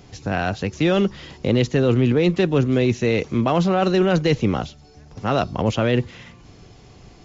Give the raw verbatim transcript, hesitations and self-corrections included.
esta sección. En este dos mil veinte, pues me dice, vamos a hablar de unas décimas. Pues nada, vamos a ver